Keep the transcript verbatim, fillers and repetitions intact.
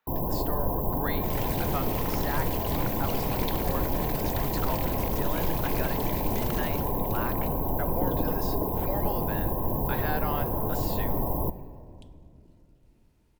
to the store were great. I found the exact boot I was looking for. This boot's called the Dylan. I got it in midnight black. I wore them to this formal event. I had on a suit.